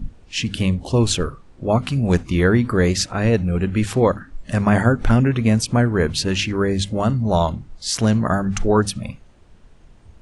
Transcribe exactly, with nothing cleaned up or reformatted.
She came closer, walking with the airy grace I had noted before, and my heart pounded against my ribs as she raised one long, slim arm towards me.